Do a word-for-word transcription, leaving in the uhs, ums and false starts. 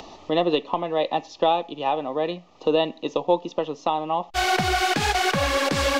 Remember to comment, rate, and subscribe if you haven't already. Till then, it's a Hawkey Special signing off.